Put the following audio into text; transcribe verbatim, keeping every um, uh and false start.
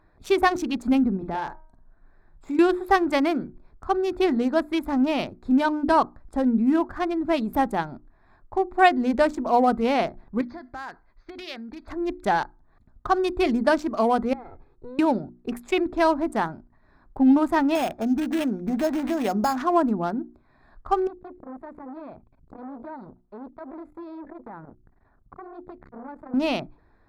시상식이 진행됩니다. 주요 수상자는 커뮤니티 리거시 상의 김영덕 전 뉴욕 한인회 이사장, 코퍼레이트 리더십 어워드의 리처드 박 시티 엠디 창립자, 커뮤니티 리더십 어워드의 이용 익스트림 케어 회장, 공로상의 앤디 김 뉴저지주 연방 하원 의원, 커뮤니티 봉사상의 전희경 에이더블유씨에이 회장, 커뮤니티 강화상의